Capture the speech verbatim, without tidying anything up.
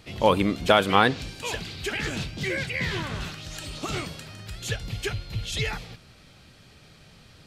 Oh, he dodged mine?